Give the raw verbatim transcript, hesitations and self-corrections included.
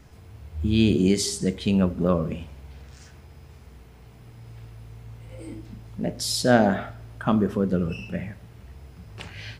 He is the King of glory. Let's uh, come before the Lord in prayer.